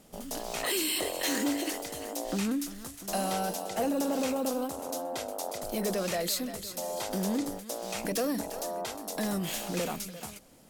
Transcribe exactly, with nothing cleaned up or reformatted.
Угу. А, я готова дальше. Угу. Готовы? А, бля.